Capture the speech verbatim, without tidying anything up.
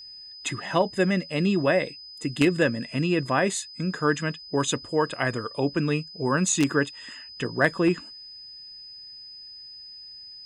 to help them in any way, to give them in any advice, encouragement, or support, either openly or in secret, directly